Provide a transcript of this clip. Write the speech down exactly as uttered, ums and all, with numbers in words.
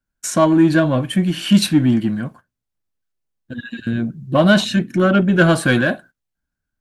Sallayacağım abi çünkü hiçbir bilgim yok. Ee, bana şıkları bir daha söyle.